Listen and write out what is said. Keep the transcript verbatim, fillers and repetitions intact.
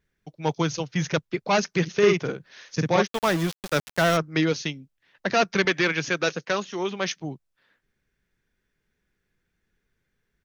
com uma condição física quase perfeita, você pode tomar isso, vai ficar meio assim, aquela tremedeira de ansiedade, você vai ficar ansioso, mas, tipo,